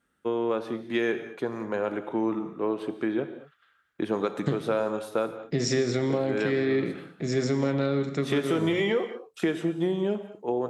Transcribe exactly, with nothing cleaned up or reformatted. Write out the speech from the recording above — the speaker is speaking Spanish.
así bien, que me vale cool, lo se pilla. Y son gaticos sanos, tal. ¿Y si es un man Prefiero que, los... y si es un man adulto Si es un con, niño, si es un niño o